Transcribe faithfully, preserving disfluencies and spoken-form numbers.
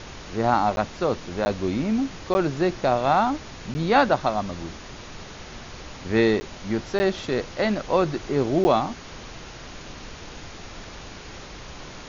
והארצות והגויים, כל זה קרה מיד אחר המבול. ויוצא שאין עוד אירוע